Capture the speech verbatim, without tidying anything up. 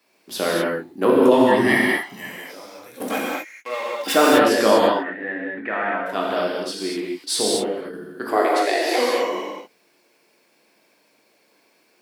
I'm sorry, no longer here. Found that it's gone, and then the guy found out this week sold her recording space.